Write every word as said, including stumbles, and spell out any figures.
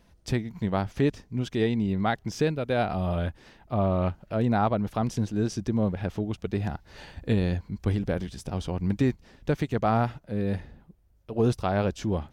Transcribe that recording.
teknik var fedt, nu skal jeg ind i Magtens Center der, og, og, og ind og arbejde med fremtidens ledelse, det må have fokus på det her, øh, på hele bæredygtighedsdagsordenen. Men det, der fik jeg bare øh, røde streger retur.